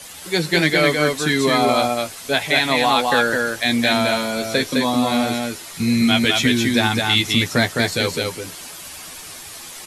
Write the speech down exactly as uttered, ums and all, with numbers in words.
We're just going to go over to uh, the Hannah Locker and, and uh, say some uh, mm, I bet you damn piece and crack this open.